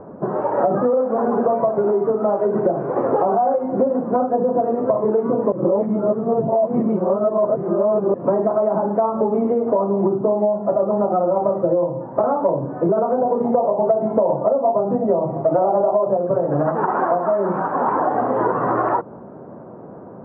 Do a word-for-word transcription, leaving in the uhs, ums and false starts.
Assured municipal population, mga kaibigan. Ang R H bill is not necessarily population control. May kakayahan kang pumili kung anong gusto mo at anong nakarapat sa'yo. Pangako, naglalakad ako dito, papunta dito. Ano mapansin nyo? Naglalakad ako, siyempre. Okay.